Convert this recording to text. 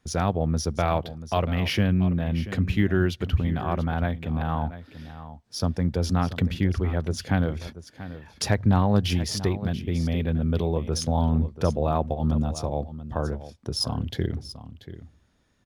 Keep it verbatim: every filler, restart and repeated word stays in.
This album is about automation and computers between automatic and now something does not compute. We have this kind of technology statement being made in the middle of this long double album, and that's all part of this song too.